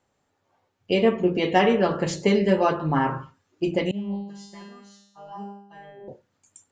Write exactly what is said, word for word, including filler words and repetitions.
Era propietari del castell de Godmar i tenia moltes terres a l'Alt Aragó.